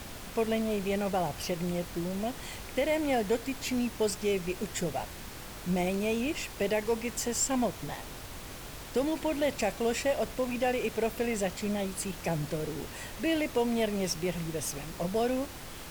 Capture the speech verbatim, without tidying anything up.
podle něj věnovala předmětům, které měl dotyčný později vyučovat. Méně již pedagogice samotné. Tomu podle Čakloše odpovídaly i profily začínajících kantorů. Byli poměrně zběhlí ve svém oboru,